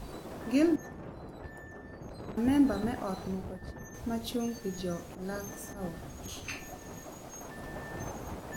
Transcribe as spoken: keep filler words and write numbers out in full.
Gil member me ot moko machung' gi jo lak sauti